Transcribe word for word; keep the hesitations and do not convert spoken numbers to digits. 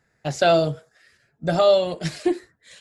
So the whole